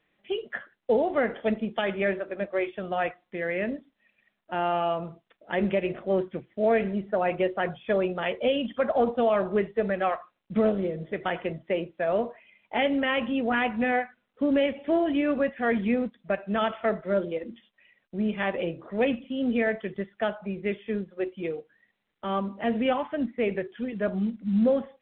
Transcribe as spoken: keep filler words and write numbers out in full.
think, over twenty-five years of immigration law experience. Um, I'm getting close to forty, so I guess I'm showing my age, but also our wisdom and our brilliance, if I can say so. And Maggie Wagner, who may fool you with her youth, but not her brilliance. We had a great team here to discuss these issues with you. Um, as we often say, the three, the m- most